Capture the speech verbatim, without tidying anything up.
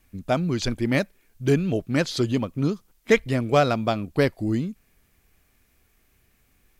tám mươi xăng ti mét đến một mét so với mặt nước. Các giàn hoa làm bằng que củi.